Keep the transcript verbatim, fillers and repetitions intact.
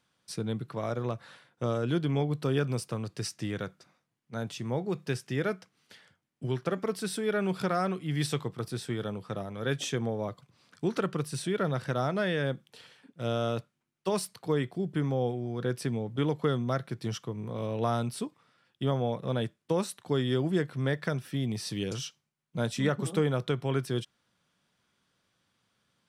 se ne bi kvarila. Ljudi mogu to jednostavno testirati. Znači, mogu testirati ultraprocesuiranu hranu i visokoprocesuiranu hranu. Reći ćemo ovako. Ultraprocesuirana hrana je uh, tost koji kupimo u, recimo, bilo kojem marketinškom uh, lancu. Imamo onaj tost koji je uvijek mekan, fin i svjež. Znači, iako stoji na toj polici već